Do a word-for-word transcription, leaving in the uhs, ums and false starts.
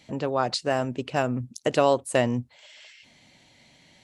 and to watch them become adults and